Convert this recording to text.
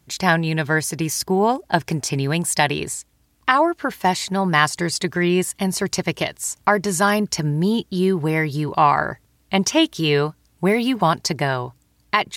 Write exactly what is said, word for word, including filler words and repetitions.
Georgetown University School of Continuing Studies. Our professional master's degrees and certificates are designed to meet you where you are and take you where you want to go. At